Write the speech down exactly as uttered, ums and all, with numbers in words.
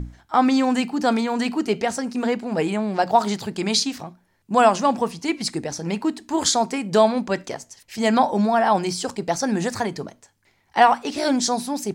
Un million d'écoutes, un million d'écoutes et personne qui me répond. Bah on va croire que j'ai truqué mes chiffres. Hein. Bon alors je vais en profiter, puisque personne m'écoute, pour chanter dans mon podcast. Finalement, au moins là, on est sûr que personne me jettera des tomates. Alors écrire une chanson, c'est